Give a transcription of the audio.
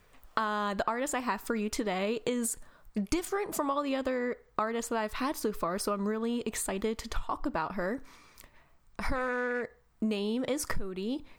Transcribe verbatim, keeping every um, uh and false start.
Uh, the artist I have for you today is different from all the other artists that I've had so far, so I'm really excited to talk about her. Her name is Cody.